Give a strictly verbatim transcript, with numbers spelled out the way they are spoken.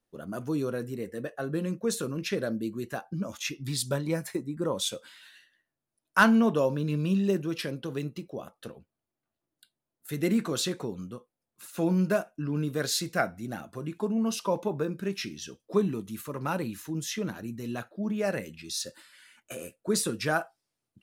Ora, ma voi ora direte, beh, almeno in questo non c'era ambiguità. No, ci, vi sbagliate di grosso. Anno Domini milleduecentoventiquattro. Federico secondo fonda l'Università di Napoli con uno scopo ben preciso, quello di formare i funzionari della Curia Regis. E questo già